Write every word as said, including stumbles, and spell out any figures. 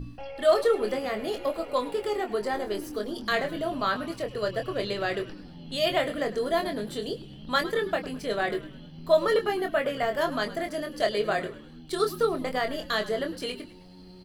రోజూ ఉదయాన్నే ఒక కొంకికర్ర భుజాన వేసుకుని అడవిలో మామిడి చెట్టు వద్దకు వెళ్ళేవాడు. ఏడడుగుల దూరాన నుంచుని మంత్రం పఠించేవాడు. కొమ్మలపైన పడేలాగా మంత్రజలం చల్లేవాడు. చూస్తూ ఉండగానే ఆ జలం చిలికి